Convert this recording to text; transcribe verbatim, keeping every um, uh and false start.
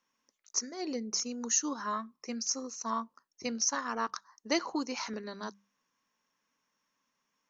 Ttmalen-d timucuha, timseḍṣa, timseɛraq d akud i ḥemmlen aṭas.